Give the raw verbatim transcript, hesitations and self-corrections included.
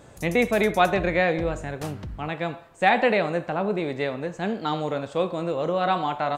நெட்டி for you பார்த்துட்டு இருக்க வியூவர்ஸ் எல்லாருக்கும் வணக்கம். சாட்டர்டே வந்து தளபதி விஜய் வந்து சன் நாம ஒரு அந்த ஷோக்கு வந்து வருவாரா மாட்டாரா